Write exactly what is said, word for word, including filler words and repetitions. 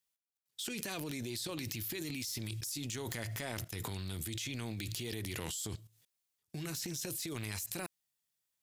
Sui tavoli dei soliti fedelissimi si gioca a carte con vicino un bicchiere di rosso. Una sensazione astratta